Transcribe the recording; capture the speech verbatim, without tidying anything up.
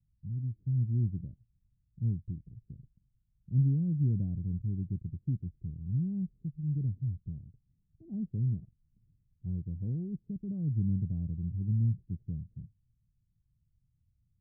maybe five years ago, old people say. And we argue about it until we get to the superstore, and he asks if we can get a hot dog. And I say no. And there's a whole separate argument about it until the next distraction.